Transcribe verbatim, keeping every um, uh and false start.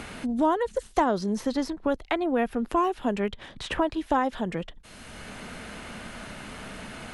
One of the thousands that isn't worth anywhere from five hundred to twenty-five hundred.